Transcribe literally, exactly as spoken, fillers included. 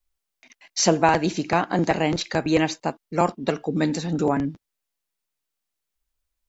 Se'l va edificar en terrenys que havien estat l'hort del convent de Sant Joan.